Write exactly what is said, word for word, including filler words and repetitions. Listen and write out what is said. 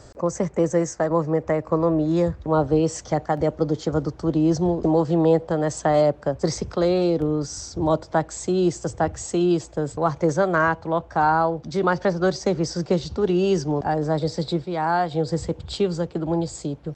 Com certeza isso vai movimentar a economia, uma vez que a cadeia produtiva do turismo movimenta nessa época tricicleiros, mototaxistas, taxistas, o artesanato local, demais prestadores de serviços, guias de turismo, as agências de viagem, os receptivos aqui do município.